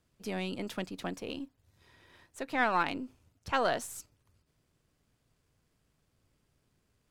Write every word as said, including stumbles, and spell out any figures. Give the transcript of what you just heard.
doing in twenty twenty? So Caroline, tell us.